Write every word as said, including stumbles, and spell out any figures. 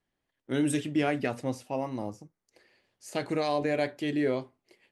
Önümüzdeki bir ay yatması falan lazım. Sakura ağlayarak geliyor.